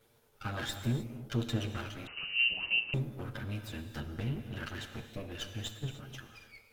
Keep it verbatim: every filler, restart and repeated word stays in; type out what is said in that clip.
A l'estiu, tots els barris organitzen també les respectives festes majors.